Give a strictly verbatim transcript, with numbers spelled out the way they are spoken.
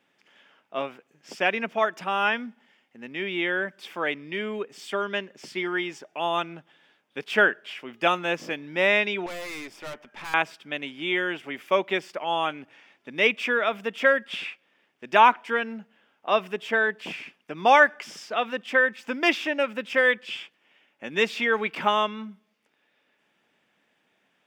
of setting apart time in the new year for a new sermon series on the church. We've done this in many ways throughout the past many years. We've focused on the nature of the church, the doctrine of the church, the marks of the church, the mission of the church. And this year we come